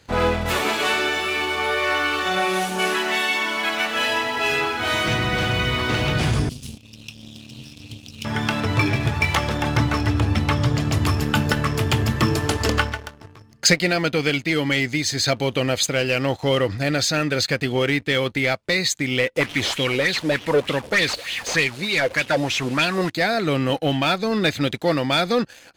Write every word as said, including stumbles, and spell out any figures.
Ξεκινάμε το δελτίο με ειδήσεις από τον Αυστραλιανό χώρο. Ένας άντρας κατηγορείται ότι απέστειλε επιστολές με προτροπές σε βία κατά μουσουλμάνων και άλλων ομάδων, εθνοτικών ομάδων,